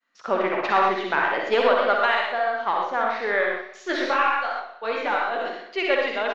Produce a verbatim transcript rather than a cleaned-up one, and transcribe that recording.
Costco 这种超市去买的，结果那个麦芬好像是四十八个，我一想，呃，这个只能